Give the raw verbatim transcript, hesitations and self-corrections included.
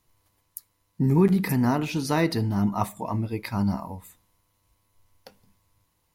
Nur die kanadische Seite nahm Afroamerikaner auf.